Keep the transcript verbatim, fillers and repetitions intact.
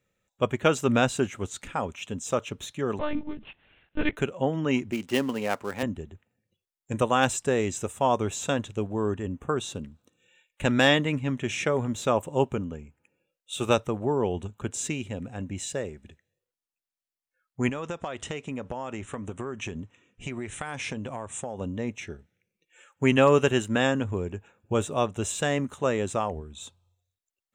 But because the message was couched in such obscure language that it could only be dimly apprehended, in the last days the Father sent the Word in person, commanding him to show himself openly, so that the world could see him and be saved. We know that by taking a body from the Virgin, he refashioned our fallen nature. We know that his manhood was of the same clay as ours.